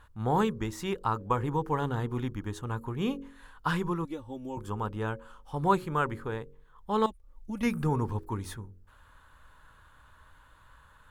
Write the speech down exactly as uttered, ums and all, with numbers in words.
মই বেছি আগবাঢ়িব পৰা নাই বুলি বিবেচনা কৰি আহিবলগীয়া হোমৱৰ্ক জমা দিয়াৰ সময়সীমাৰ বিষয়ে অলপ উদ্বিগ্ন অনুভৱ কৰিছোঁ।